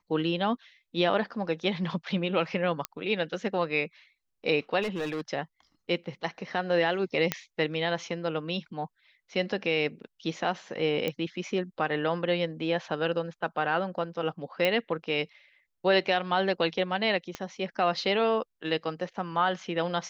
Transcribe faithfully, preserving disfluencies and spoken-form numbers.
masculino y ahora es como que quieren oprimirlo al género masculino. Entonces, como que, eh, ¿cuál es la lucha? Eh, te estás quejando de algo y querés terminar haciendo lo mismo. Siento que quizás eh, es difícil para el hombre hoy en día saber dónde está parado en cuanto a las mujeres, porque puede quedar mal de cualquier manera. Quizás si es caballero le contestan mal, si da una